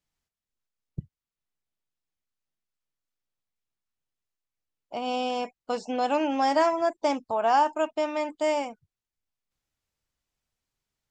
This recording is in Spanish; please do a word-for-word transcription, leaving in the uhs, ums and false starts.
Eh, pues no era, no era una temporada propiamente.